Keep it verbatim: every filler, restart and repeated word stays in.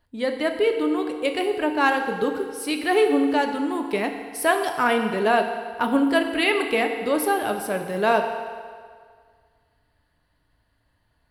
यद्यपि दुनूक एकहि प्रकारक दुःख शीघ्रहि हुनका दुनूकेँ सङ्ग आनि देलक आ हुनकर प्रेमकेँ दोसर अवसर देलक।